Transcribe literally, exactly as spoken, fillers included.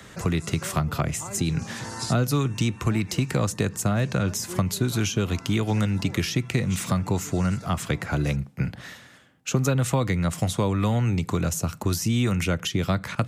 Politik Frankreichs ziehen. Also die Politik aus der Zeit, als französische Regierungen die Geschicke im frankophonen Afrika lenkten. Schon seine Vorgänger François Hollande, Nicolas Sarkozy und Jacques Chirac hatten